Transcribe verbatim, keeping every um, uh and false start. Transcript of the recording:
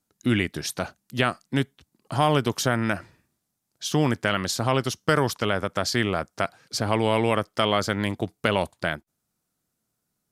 ylitystä. Ja nyt hallituksen suunnitelmissa hallitus perustelee tätä sillä, että se haluaa luoda tällaisen niin kuin pelotteen.